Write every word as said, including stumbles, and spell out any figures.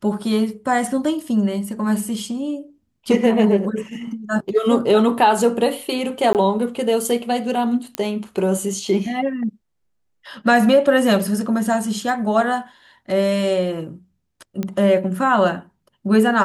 Porque parece que não tem fim, né? Você começa a assistir, tipo, Eu, no, eu, no caso, eu prefiro que é longa, porque daí eu sei que vai durar muito tempo para eu assistir. mas mesmo, por exemplo, se você começar a assistir agora, é, é, como fala? Grey's